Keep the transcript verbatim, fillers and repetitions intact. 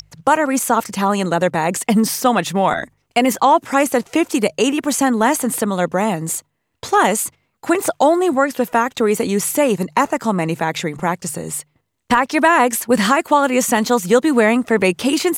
buttery soft Italian leather bags, and so much more. And is all priced at fifty to eighty percent less than similar brands. Plus, Quince only works with factories that use safe and ethical manufacturing practices. Pack your bags with high-quality essentials you'll be wearing for vacations